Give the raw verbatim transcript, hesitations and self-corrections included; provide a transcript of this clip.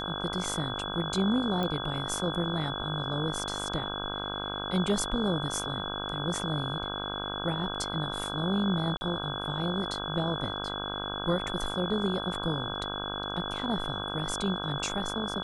of the descent were dimly lighted by a silver lamp on the lowest step, and just below this lamp there was laid, wrapped in a flowing mantle of violet velvet, worked with fleur-de-lis of gold, a catafalque resting on trestles of